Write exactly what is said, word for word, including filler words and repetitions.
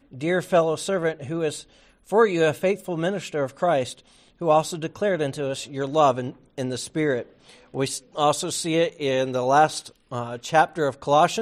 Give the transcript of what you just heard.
dear fellow servant, who is for you a faithful minister of Christ, who also declared unto us your love in, in the Spirit. We also see it in the last uh, chapter of Colossians.